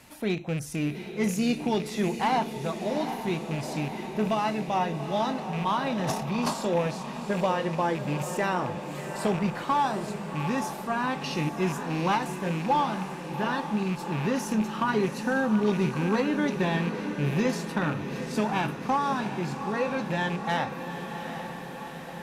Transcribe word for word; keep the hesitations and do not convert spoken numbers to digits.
frequency is equal to f, the old frequency, divided by one minus v source divided by v sound. So because this fraction is less than one, that means this entire term will be greater than this term. So f prime is greater than f.